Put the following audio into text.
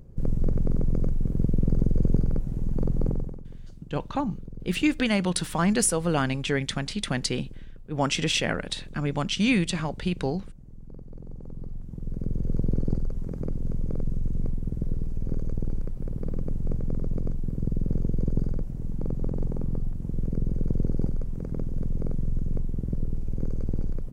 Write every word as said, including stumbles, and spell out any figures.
Com. If you've been able to find a silver lining during twenty twenty, we want you to share it, and we want you to help people